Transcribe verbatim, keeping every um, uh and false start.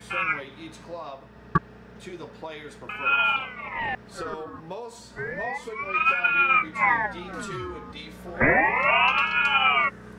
swing rate each club to the player's preferred. So most most swing rates out here between D two and D four.